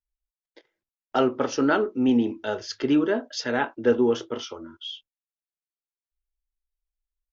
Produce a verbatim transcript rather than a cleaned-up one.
El personal mínim a adscriure serà de dues persones.